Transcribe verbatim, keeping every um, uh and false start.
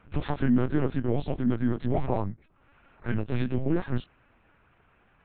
فتحة المدينة بوسط مدينة وهران، أين تجده يحرس